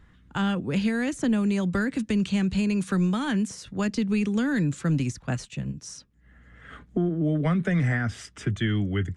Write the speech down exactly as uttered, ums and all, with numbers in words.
Uh, Harris and O'Neill Burke have been campaigning for months. What did we learn from these questions? Well, one thing has to do with